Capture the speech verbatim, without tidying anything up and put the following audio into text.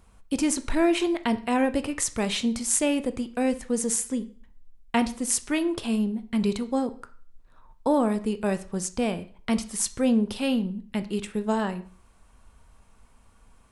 It is a Persian and Arabic expression to say that the earth was asleep, and the spring came and it awoke, or the earth was dead, and the spring came and it revived.